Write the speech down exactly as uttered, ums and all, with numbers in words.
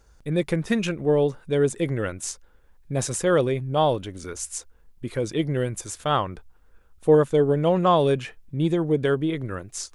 In the contingent world, there is ignorance. Necessarily, knowledge exists, because ignorance is found. For if there were no knowledge, neither would there be ignorance.